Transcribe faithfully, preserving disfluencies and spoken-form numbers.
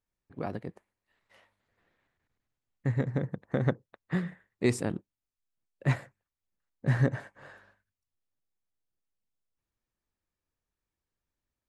بعد كده. اسأل.